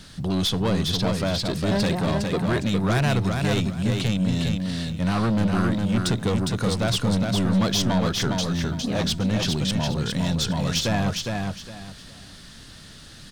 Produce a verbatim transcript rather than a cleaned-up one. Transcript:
blew us away, just how fast it did take off. But Brittany, right out of the gate, you came in, and I remember you took over because that's when we were much smaller church, exponentially smaller, and smaller staff.